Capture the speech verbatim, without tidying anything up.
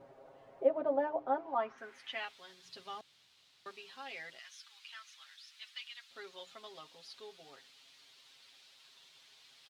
It would allow unlicensed chaplains to volunteer or be hired as school counselors if they get approval from a local school board.